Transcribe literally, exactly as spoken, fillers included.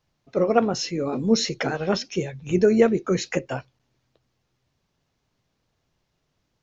Programazioa, musika, argazkiak, gidoia, bikoizketa.